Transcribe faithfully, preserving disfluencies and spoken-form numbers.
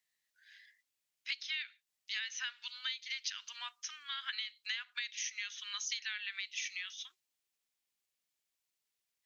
Peki, yani, sen bununla ilgili hiç adım attın mı? Hani, ne yapmayı düşünüyorsun? Nasıl ilerlemeyi düşünüyorsun?